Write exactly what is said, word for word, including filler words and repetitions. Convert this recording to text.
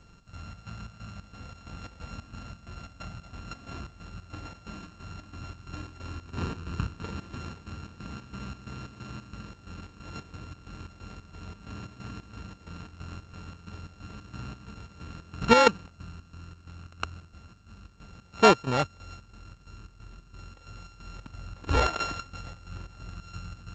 Close enough.